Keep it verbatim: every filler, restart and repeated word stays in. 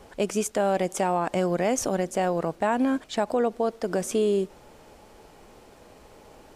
Există rețeaua EURES, o rețea europeană, și acolo pot găsi